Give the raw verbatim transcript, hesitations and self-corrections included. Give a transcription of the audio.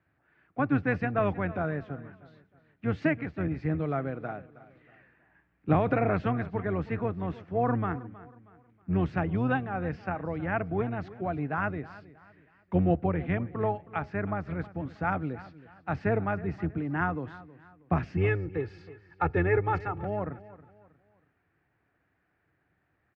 ¿Cuántos de ustedes se han dado cuenta de eso, hermanos? Yo sé que estoy diciendo la verdad. La otra razón es porque los hijos nos forman, nos ayudan a desarrollar buenas cualidades, como por ejemplo a ser más responsables, a ser más disciplinados, pacientes, a tener más amor.